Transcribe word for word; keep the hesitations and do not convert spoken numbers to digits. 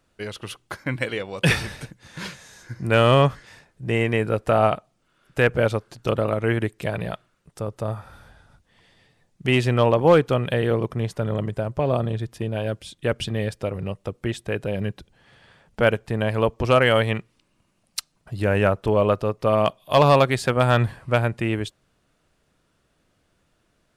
joskus neljä vuotta sitten. No, niin, niin tota, T P S otti todella ryhdikkään ja tota, viisi nolla voiton, ei ollut Knistanilla mitään palaa, niin sitten siinä Jäps, Jäpsin ei edes tarvinnut ottaa pisteitä ja nyt päädyttiin näihin loppusarjoihin. Ja, ja tuolla tota, alhaallakin se vähän, vähän tiivistyi.